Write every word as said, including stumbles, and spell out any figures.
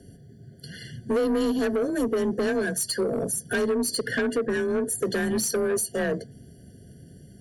They may have only been balance tools, items to counterbalance the dinosaur's head.